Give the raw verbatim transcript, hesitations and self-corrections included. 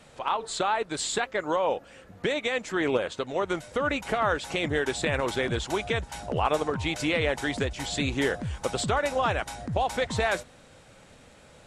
outside the second row. Big entry list of more than thirty cars came here to San Jose this weekend. A lot of them are G T A entries that you see here. But the starting lineup, Paul Fix has